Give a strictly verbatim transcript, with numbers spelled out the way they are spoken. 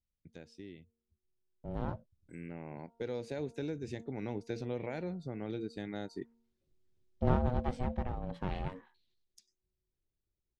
Así. No, pero o sea, ¿ustedes les decían como no, ustedes son los raros o no les decían nada así? No, no lo decían, pero sabía.